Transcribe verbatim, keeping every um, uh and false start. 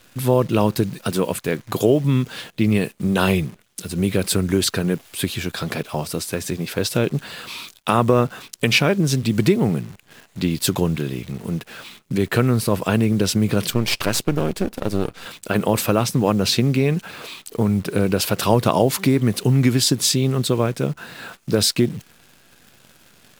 Antwort lautet also auf der groben Linie nein. Also Migration löst keine psychische Krankheit aus, das lässt sich nicht festhalten. Aber entscheidend sind die Bedingungen, die zugrunde liegen. Und wir können uns darauf einigen, dass Migration Stress bedeutet, also einen Ort verlassen, woanders hingehen und äh, das Vertraute aufgeben, ins Ungewisse ziehen und so weiter. Das geht